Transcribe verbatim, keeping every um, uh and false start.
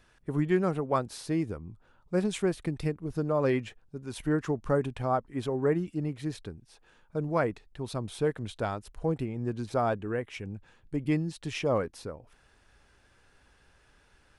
If we do not at once see them, let us rest content with the knowledge that the spiritual prototype is already in existence, and wait till some circumstance pointing in the desired direction begins to show itself.